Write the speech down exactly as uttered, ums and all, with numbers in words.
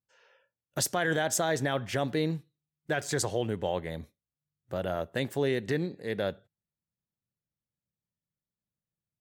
a spider that size now jumping, that's just a whole new ball game. But uh, thankfully it didn't. It uh,